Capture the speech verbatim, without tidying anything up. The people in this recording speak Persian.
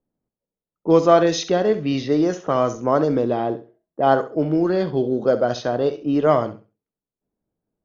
گزارشگر ویژه سازمان ملل در امور حقوق بشر ایران